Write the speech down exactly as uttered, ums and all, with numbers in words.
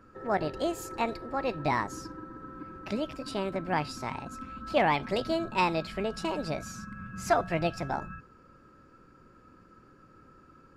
what it is and what it does. Click to change the brush size. Here I'm clicking and it really changes. So predictable.